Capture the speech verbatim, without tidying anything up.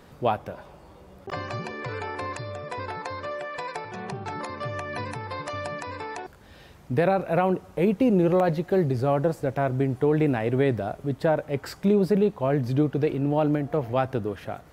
water. There are around eighty neurological disorders that are being told in Ayurveda which are exclusively caused due to the involvement of Vata dosha.